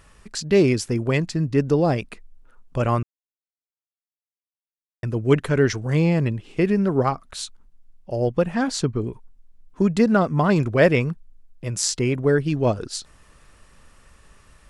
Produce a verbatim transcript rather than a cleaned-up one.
Six days they went and did the like, but on and the woodcutters ran and hid in the rocks, all but Hassebu, who did not mind wetting, and stayed where he was.